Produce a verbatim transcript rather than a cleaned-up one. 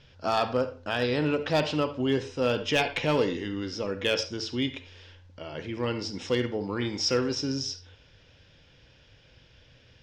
Uh, but I ended up catching up with uh, Jack Kelly, who is our guest this week. Uh, he runs Inflatable Marine Services.